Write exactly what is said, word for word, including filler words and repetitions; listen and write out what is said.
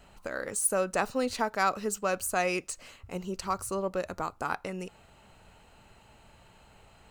authors. So definitely check out his website, and he talks a little bit about that in the